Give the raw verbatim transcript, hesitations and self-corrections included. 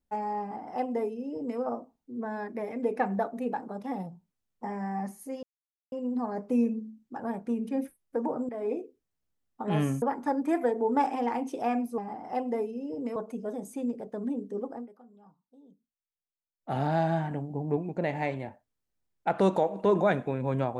À, em đấy nếu mà, mà để em đấy cảm động thì bạn có thể à, xin hoặc là tìm, bạn có thể tìm trên Facebook em đấy, hoặc là Ừ. nếu bạn thân thiết với bố mẹ hay là anh chị em rồi em đấy, nếu thì có thể xin những cái tấm hình từ lúc em đấy còn nhỏ. Ừ. À, đúng đúng đúng, cái này hay nhỉ. À, tôi có tôi cũng có ảnh của hồi nhỏ